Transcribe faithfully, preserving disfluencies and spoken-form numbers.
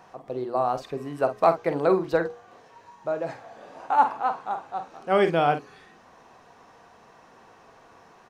But he lost because he's a fucking loser. But uh, no, he's not.